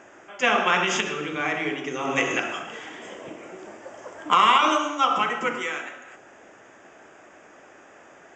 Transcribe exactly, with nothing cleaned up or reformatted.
ഒറ്റ മനുഷ്യൻ ഒരു കാര്യം എനിക്ക് തന്നില്ല. ആകുന്ന പണിപ്പെട്ടിയാണ്